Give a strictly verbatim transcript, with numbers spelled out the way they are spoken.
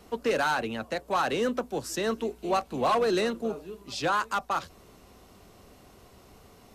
alterarem até quarenta por cento o atual elenco já a partir